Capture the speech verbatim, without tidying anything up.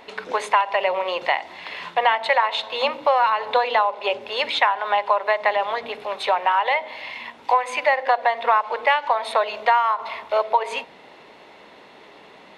cu Statele Unite. În același timp, al doilea obiectiv, și anume corvetele multifuncționale, consider că pentru a putea consolida poziția